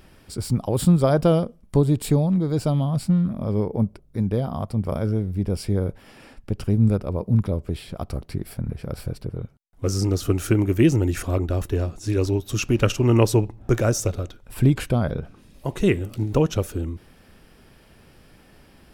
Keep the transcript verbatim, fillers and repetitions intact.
Es ist eine Außenseiterposition gewissermaßen, also und in der Art und Weise, wie das hier betrieben wird, aber unglaublich attraktiv, finde ich, als Festival. Was ist denn das für ein Film gewesen, wenn ich fragen darf, der Sie da so zu später Stunde noch so begeistert hat? Flieg steil. Okay, ein deutscher Film.